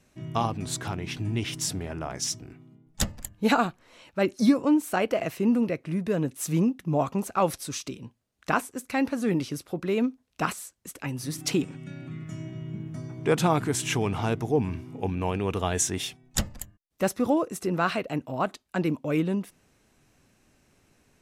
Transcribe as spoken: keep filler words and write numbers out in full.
Abends kann ich nichts mehr leisten. Ja, weil ihr uns seit der Erfindung der Glühbirne zwingt, morgens aufzustehen. Das ist kein persönliches Problem, das ist ein System. Der Tag ist schon halb rum, um neun Uhr dreißig. Das Büro ist in Wahrheit ein Ort, an dem Eulen